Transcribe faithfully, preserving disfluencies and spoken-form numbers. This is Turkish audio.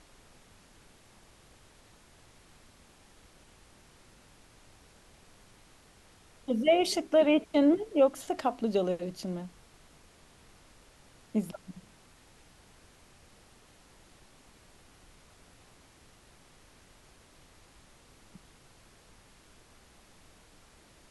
Kuzey ışıkları için mi yoksa kaplıcalar için mi? İzle.